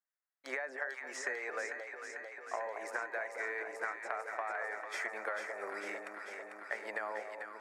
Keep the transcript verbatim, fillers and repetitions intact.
You guys heard me say, like, oh, he's not that good, he's not top five shooting guard in the league, and you know,